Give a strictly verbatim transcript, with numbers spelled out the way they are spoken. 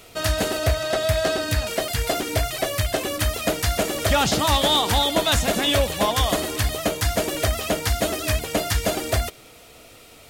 Yaşa ağa, hamı və sətən yox bala.